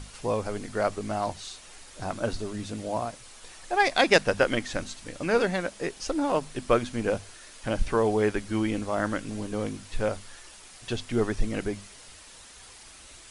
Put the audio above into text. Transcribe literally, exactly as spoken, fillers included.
flow, having to grab the mouse um, as the reason why. And I, I get that. That makes sense to me. On the other hand, it, somehow it bugs me to kind of throw away the G U I environment and windowing to just do everything in a big